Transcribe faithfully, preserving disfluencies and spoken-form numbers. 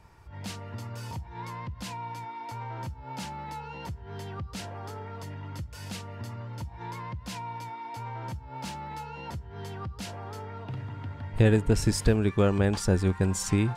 Here is the system requirements. As you can see,